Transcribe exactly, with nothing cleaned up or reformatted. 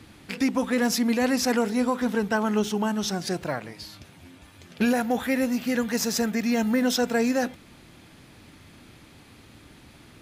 Tipos que eran similares a los riesgos que enfrentaban los humanos ancestrales. Las mujeres dijeron que se sentirían menos atraídas